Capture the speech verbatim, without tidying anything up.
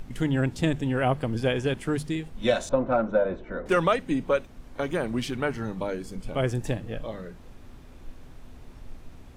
between your intent and your outcome. Is that is that true, Steve? Yes, sometimes that is true. There might be, but again, we should measure him by his intent. By his intent, yeah. All right.